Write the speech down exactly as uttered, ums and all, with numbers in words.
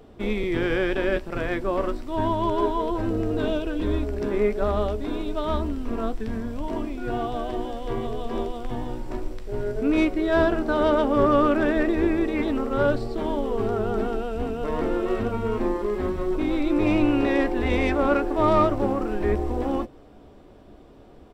I ödet trädgårdsgång där lyckliga vi vandrat du och jag. Mitt hjärta hör nu din röst så öm. I minnet lever kvar vår lyckor.